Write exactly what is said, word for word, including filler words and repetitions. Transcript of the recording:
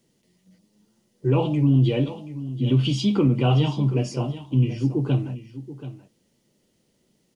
Lors du mondial, il officie comme gardien remplaçant et ne joue aucun match.